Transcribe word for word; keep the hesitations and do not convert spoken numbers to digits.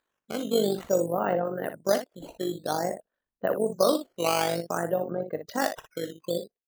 I'm getting so light on that breakfast food diet that we'll both fly if I don't make a touch pretty quick.